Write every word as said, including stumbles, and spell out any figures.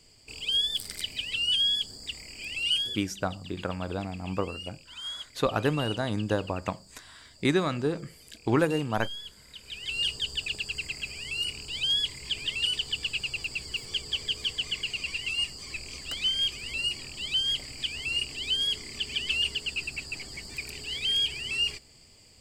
Piece தான் அப்படின்ற மாதிரி தான் நான் நம்பப்படுறேன். ஸோ அதே மாதிரி தான் இந்த பாட்டம். இது வந்து உலகை மற